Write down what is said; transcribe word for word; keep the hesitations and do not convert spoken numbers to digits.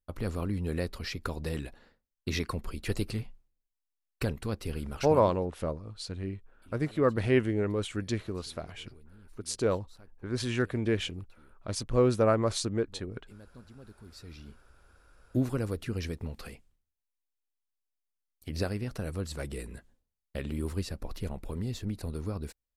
Après avoir lu une lettre chez Cordell, et j'ai compris. Tu as tes clés? Calme-toi, Terry, Marshmallow. Hold on, old fellow, said he. I think you are behaving in a most ridiculous fashion. But still, if this is your condition, I suppose that I must submit to it. Et maintenant, dis-moi de quoi il s'agit. Ouvre la voiture et je vais te montrer. Ils arrivèrent à la Volkswagen. Elle lui ouvrit sa portière en premier et se mit en devoir de